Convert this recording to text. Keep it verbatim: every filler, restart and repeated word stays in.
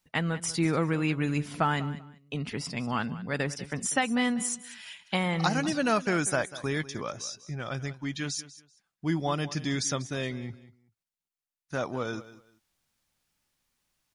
And let's do a really, really fun, interesting one where there's different segments. And I don't even know if it was that clear to us. You know, I think we just, we wanted to do something that was